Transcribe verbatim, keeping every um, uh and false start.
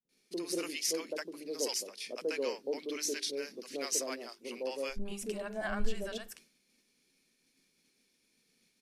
to uzdrowisko i tak powinno zostać. Dlatego bon turystyczny, dofinansowania rządowe. Miejski radny Andrzej Zarzecki.